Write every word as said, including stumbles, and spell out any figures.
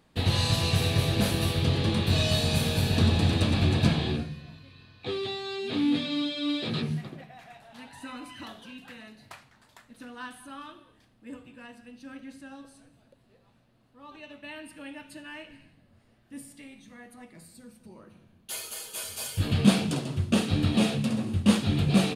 Next song's called Deep End. It's our last song. We hope you guys have enjoyed yourselves. For all the other bands going up tonight, this stage rides like a surfboard.